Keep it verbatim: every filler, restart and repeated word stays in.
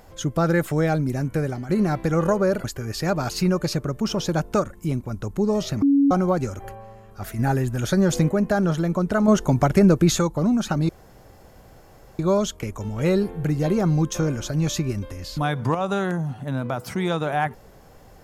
Su padre fue almirante de la Marina, pero Robert no este deseaba, sino que se propuso ser actor y en cuanto pudo se marchó a Nueva York. A finales de los años cincuenta nos le encontramos compartiendo piso con unos amigos que, como él, brillarían mucho en los años siguientes. My brother and about three other actors